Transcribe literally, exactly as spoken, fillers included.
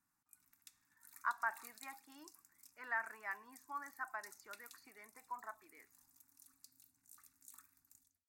A partir de aquí, el arrianismo desapareció de Occidente con rapidez.